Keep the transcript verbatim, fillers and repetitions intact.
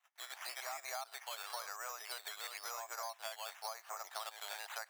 You can see the optics are really good. They give you really good off-axis light when I'm coming up to an intersection.